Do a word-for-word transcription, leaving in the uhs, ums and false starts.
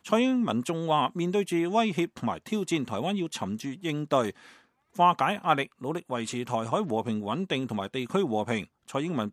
蔡英文仲話，面對住威脅同埋挑戰，台灣要沉住應對，化解壓力，努力維持台海和平穩定同埋地區和平。蔡英文